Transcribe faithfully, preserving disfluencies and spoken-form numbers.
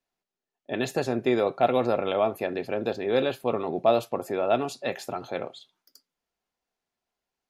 En este sentido, cargos de relevancia en diferentes niveles fueron ocupados por ciudadanos extranjeros.